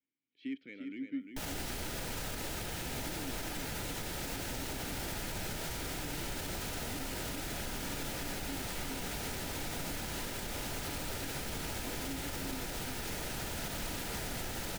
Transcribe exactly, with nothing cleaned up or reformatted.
Cheftræner Lyngby.